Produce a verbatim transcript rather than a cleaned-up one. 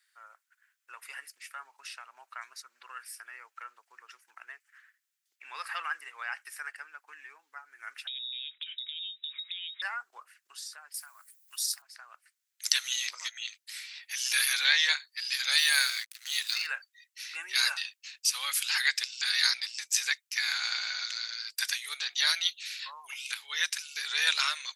آه، لو في حديث مش فاهم اخش على موقع مثلا الدرر السنيه والكلام ده كله اشوفه معناه. الموضوع اتحول عندي لهوايه، قعدت سنه كامله كل يوم بعمل ما بعملش ساعه واقف، نص ساعه ساعه واقف، نص ساعه ساعه واقف. جميل جميل. القرايه القرايه جميله جميله جميله يعني، سواء في الحاجات اللي يعني اللي تزيدك تدينا يعني، والهوايات القرايه العامه